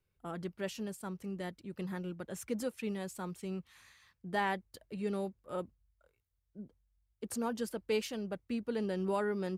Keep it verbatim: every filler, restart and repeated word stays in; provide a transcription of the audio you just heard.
Uh, depression is something that you can handle, but a schizophrenia is something that, you know, uh, it's not just the patient, but people in the environment